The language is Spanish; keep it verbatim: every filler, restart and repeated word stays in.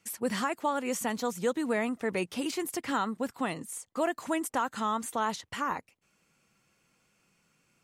With high-quality essentials you'll be wearing for vacations to come with Quince. Go to quince dot com slash pack